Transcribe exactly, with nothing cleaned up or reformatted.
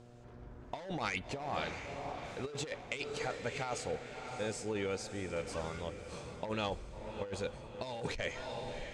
Oh my god. It legit ate ca the castle. And it's the U S B that's on. Look. Oh no. Where is it? Oh, okay.